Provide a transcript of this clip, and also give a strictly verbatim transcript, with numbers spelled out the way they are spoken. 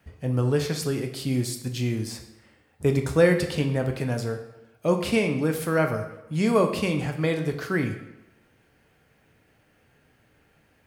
and maliciously accused the Jews. They declared to King Nebuchadnezzar, "O king, live forever. You, O king, have made a decree